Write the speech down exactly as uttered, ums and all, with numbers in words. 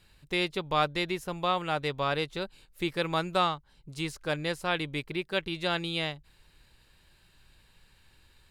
खपते च बाद्धे दी संभावना दे बारे च फिकरमंद आं जिस कन्नै साढ़ी बिक्करी घटी जानी ऐ।